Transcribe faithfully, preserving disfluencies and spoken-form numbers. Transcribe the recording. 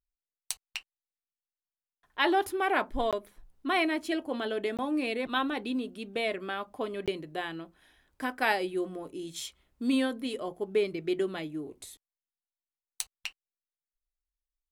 Alot mar apoth, ma en achiel kuom alode ma ong'ere ma madini gi ber ma konyo dend dhano, kaka yomo ich, miyo dhi oko bende bedo mayot.